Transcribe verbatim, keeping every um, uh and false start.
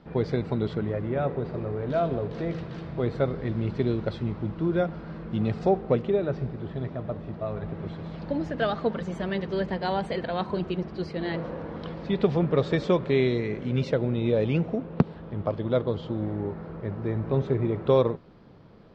Puede ser el Fondo de Solidaridad, puede ser la U D E L A R, la U T E C, puede ser el Ministerio de Educación y Cultura, INEFOC, cualquiera de las instituciones que han participado en este proceso. ¿Cómo se trabajó precisamente? Tú destacabas el trabajo interinstitucional. Sí, esto fue un proceso que inicia con una idea del INJU, en particular con su de entonces director